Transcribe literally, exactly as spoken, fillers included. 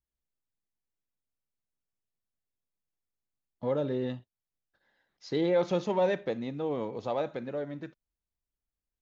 Órale. Sí, o sea, eso va dependiendo, o sea, va a depender obviamente